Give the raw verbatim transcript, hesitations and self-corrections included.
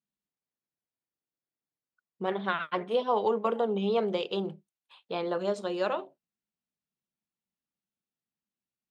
ما أنا هاعدّيها وأقول برضه إن هي مضايقاني، يعني لو هي صغيّرة